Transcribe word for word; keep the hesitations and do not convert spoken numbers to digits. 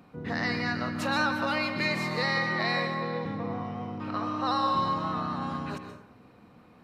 I ain't got no time for these bitches, yeah. Uh-huh.